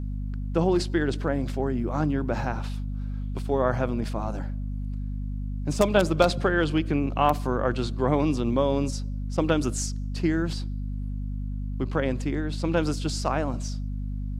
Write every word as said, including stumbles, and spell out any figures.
The Holy Spirit is praying for you on your behalf before our Heavenly Father. And sometimes the best prayers we can offer are just groans and moans. Sometimes it's tears. We pray in tears. Sometimes it's just silence.